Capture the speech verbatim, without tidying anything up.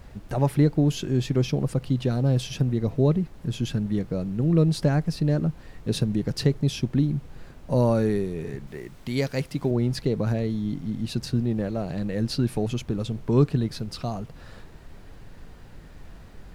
Der var flere gode situationer for Kijana. Jeg synes, han virker hurtig. Jeg synes, han virker nogenlunde stærk af sin alder. Jeg synes, han virker teknisk sublim. Og øh, det er rigtig gode egenskaber her i, i, i så tidlig en alder, at han altid i forsvarsspiller, som både kan ligge centralt.